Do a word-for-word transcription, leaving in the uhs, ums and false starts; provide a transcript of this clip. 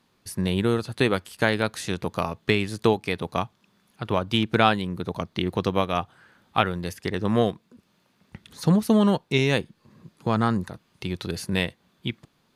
ですね、いろいろ例えば機械学習とかベイズ統計とか、あとはディープラーニングとかっていう言葉があるんですけれども、そもそもの エーアイ は何かっていうとですね、